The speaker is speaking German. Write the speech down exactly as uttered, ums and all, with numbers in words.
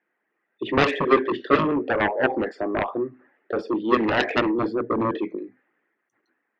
Ich möchte wirklich dringend darauf aufmerksam machen, dass wir hier mehr Kenntnisse benötigen.